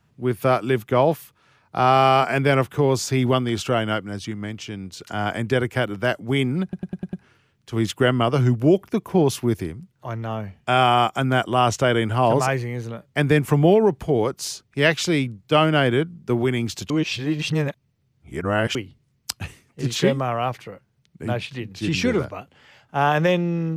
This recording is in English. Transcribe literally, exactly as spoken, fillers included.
with uh, Live Golf. Uh, and then, of course, he won the Australian Open, as you mentioned, uh, and dedicated that win to his grandmother, who walked the course with him. I know. Uh, in that last eighteen holes. It's amazing, isn't it? And then from all reports, he actually donated the winnings to... Did she? His grandma after it. No, she didn't. She should have, but... Uh, and then...